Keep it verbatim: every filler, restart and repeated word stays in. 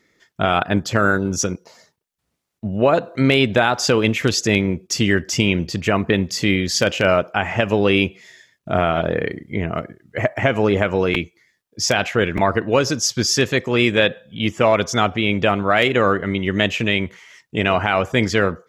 uh, and turns. And what made that so interesting to your team to jump into such a, a heavily, uh, you know, he- heavily, heavily saturated market? Was it specifically that you thought it's not being done right? Or, I mean, you're mentioning, you know, how things are